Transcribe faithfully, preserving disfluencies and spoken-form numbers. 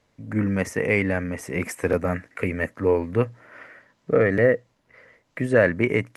gülmesi, eğlenmesi ekstradan kıymetli oldu. Böyle güzel bir etkinlik